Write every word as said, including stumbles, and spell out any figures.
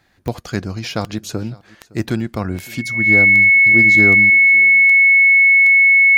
Portrait de Richard Gibson est tenu par le Fitzwilliam Museum.